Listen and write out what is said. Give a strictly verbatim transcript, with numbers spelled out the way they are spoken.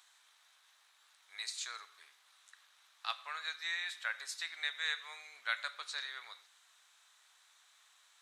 निश्चय रूपे आपण जदि स्टैटिस्टिक नेबे एवं डाटा पचारे मत